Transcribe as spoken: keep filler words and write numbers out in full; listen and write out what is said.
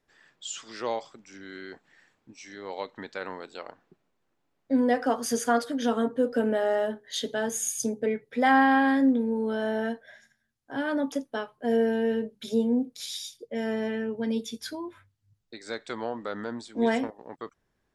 sous-genre du, du rock metal, on va dire. D'accord, ce serait un truc genre un peu comme, euh, je sais pas, Simple Plan ou... euh, Ah non, peut-être pas. Euh, Blink, euh, cent quatre-vingt-deux? Exactement, bah même si- oui, Ouais. on on peut